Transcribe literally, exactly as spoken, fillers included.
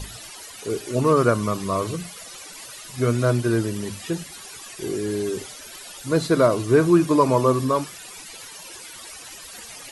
Onu öğrenmem lazım. Yönlendirebilmek için. Ee, mesela web uygulamalarından